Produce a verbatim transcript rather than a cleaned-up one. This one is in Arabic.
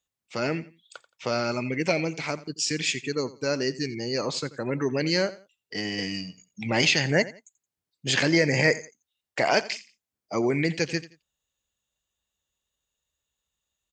فاهم؟ فلما جيت عملت حبة سيرش كده وبتاع لقيت ان هي اصلا كمان رومانيا آه، المعيشة هناك مش غالية نهائي كأكل، او ان انت تت...